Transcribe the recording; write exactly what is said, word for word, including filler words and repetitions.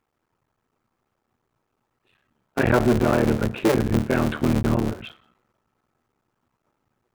I have the diet of a kid who found twenty dollars.